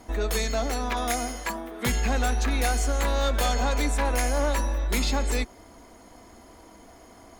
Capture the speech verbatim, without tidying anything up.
कवेना विठ्ठलाची आस बाळावी सरळ विषाचे